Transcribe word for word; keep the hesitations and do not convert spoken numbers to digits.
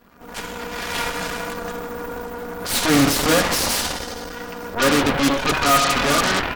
Screen six, ready to be put back together.